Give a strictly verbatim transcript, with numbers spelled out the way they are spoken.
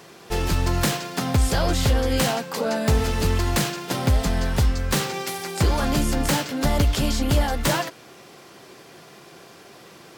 Socially awkward. Do I need some type of medication? Yeah, doc.